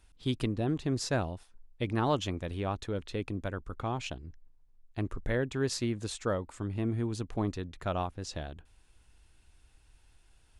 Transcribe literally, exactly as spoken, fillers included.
He condemned himself, acknowledging that he ought to have taken better precaution, and prepared to receive the stroke from him who was appointed to cut off his head.